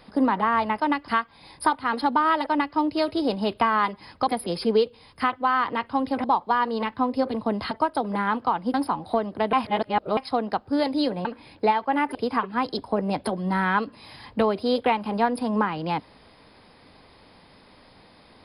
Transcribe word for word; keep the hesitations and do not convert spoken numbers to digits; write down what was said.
ขึ้นมาได้นะก็นะคะสอบถามชาวบ้านแล้วก็นักท่องเที่ยวที่เห็นเหตุการณ์ก็จะเสียชีวิตคาดว่านักท่องเที่ยวถ้าบอกว่ามีนักท่องเที่ยวเป็นคนทักก็จมน้ำก่อนที่ทั้งสองคนกระแทกรถชนกับเพื่อนที่อยู่ในน้ำแล้วก็น่าจะที่ทำให้อีกคนเนี่ยจมน้ำโดยที่แกรนด์แคนยอนเชียงใหม่เนี่ย